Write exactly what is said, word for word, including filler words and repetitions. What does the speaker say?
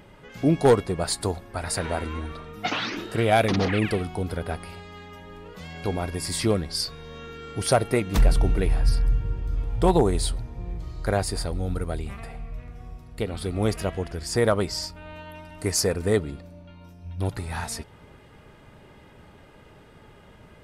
Un corte bastó para salvar el mundo. Crear el momento del contraataque. Tomar decisiones. Usar técnicas complejas. Todo eso gracias a un hombre valiente que nos demuestra por tercera vez que ser débil no te hace